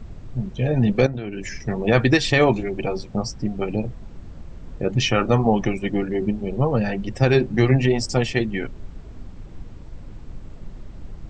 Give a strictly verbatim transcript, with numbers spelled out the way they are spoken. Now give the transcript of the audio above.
Yani ben de öyle düşünüyorum. Ya bir de şey oluyor birazcık, nasıl diyeyim böyle. Ya dışarıdan mı o gözle görülüyor bilmiyorum ama yani gitarı görünce insan şey diyor.